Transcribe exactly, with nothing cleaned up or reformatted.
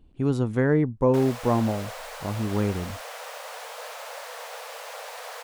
He was a very Beau Brummel while he waited.